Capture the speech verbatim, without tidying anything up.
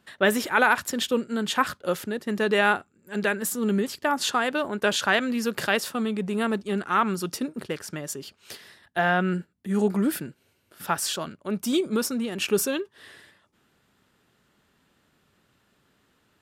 weil sich alle achtzehn Stunden ein Schacht öffnet, hinter der, und dann ist so eine Milchglasscheibe und da schreiben die so kreisförmige Dinger mit ihren Armen, so Tintenklecksmäßig. Ähm, Hieroglyphen, fast schon. Und die müssen die entschlüsseln.